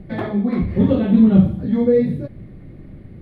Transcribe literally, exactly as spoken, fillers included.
I am weak. You may say